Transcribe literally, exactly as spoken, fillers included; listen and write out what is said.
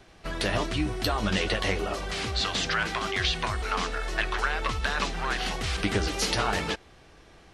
to help you dominate at Halo. So strap on your Spartan armor and grab a battle rifle, because it's time to